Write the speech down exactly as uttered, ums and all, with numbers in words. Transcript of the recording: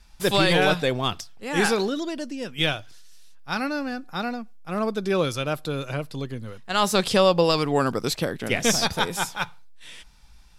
the people yeah. what they want. Yeah. There's a little bit at the end. Yeah. I don't know, man. I don't know. I don't know what the deal is. I'd have to I have to look into it. And also kill a beloved Warner Brothers character yes. next time, please.